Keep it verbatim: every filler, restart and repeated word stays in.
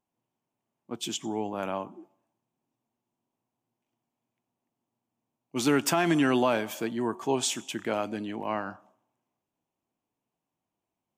Let's just roll that out. Was there a time in your life that you were closer to God than you are